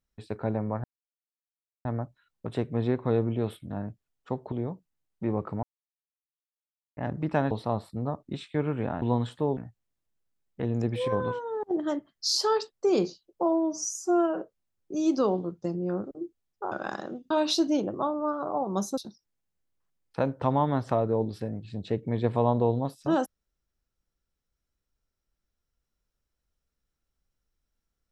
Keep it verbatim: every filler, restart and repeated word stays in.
işte kalem var. Hemen o çekmeceye koyabiliyorsun. Yani çok oluyor bir bakıma. Yani bir tane olsa aslında iş görür yani. Kullanışlı olur. Elinde bir şey olur. Yani hani şart değil. Olsa iyi de olur demiyorum. Yani karşı değilim ama olmasa. Sen tamamen sade oldu senin için. Çekmece falan da olmazsa. Ha,